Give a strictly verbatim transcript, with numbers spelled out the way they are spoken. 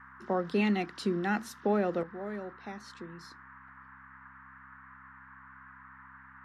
organic to not spoil the royal pastries.